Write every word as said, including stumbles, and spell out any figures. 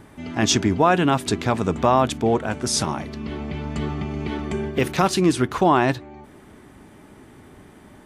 and should be wide enough to cover the barge board at the side. If cutting is required,